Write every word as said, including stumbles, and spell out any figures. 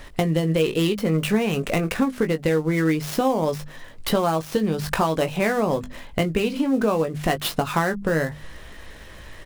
And then they ate and drank, and comforted their weary souls, till Alcinous called a herald, and bade him go and fetch the harper.